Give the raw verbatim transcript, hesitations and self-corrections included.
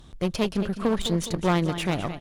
They've taken precautions to blind the trail.